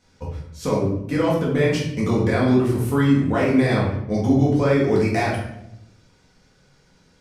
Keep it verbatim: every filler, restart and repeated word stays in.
So get off the bench and go download it for free right now on Google Play or the app